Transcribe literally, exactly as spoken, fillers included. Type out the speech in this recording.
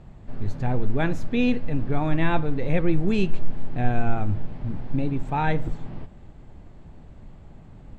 You start with one speed and growing up every week, um, maybe five